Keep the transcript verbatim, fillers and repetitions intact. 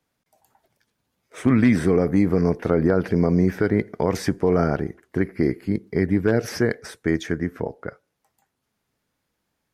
Sull'isola vivono tra gli altri mammiferi orsi polari, trichechi e diverse specie di foca.